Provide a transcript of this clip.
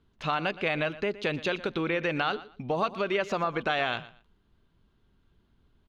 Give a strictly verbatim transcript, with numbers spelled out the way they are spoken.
ਸਥਾਨਕ ਕੇਨਲ ਤੇ ਚੰਚਲ ਕਤੂਰੇ ਦੇ ਨਾਲ ਬਹੁਤ ਵਧੀਆ ਸਮਾਂ ਬਿਤਾਇਆ।